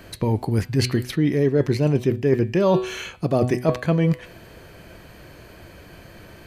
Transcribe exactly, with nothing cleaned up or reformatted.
Spoke with District three A Representative David Dill about the upcoming